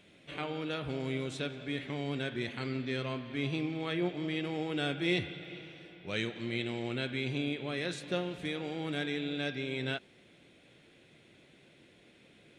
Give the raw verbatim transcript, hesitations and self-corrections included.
حوله يسبحون بحمد ربهم ويؤمنون به ويؤمنون به ويستغفرون للذين